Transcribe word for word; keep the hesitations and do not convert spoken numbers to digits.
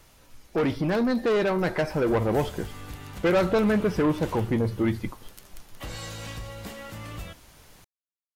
Originalmente era una casa de guardabosques, pero actualmente se usa con fines turísticos.